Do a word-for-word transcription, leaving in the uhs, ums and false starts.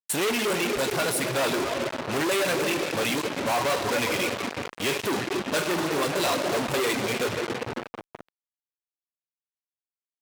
శ్రేణిలోని ప్రధాన శిఖరాలు ముళ్ళయ్యనగిరి మరియు బాబా బుడనగిరి. ఎత్తు పద్దెనిమిది వందల తొంభై ఐదు మీటర్లు.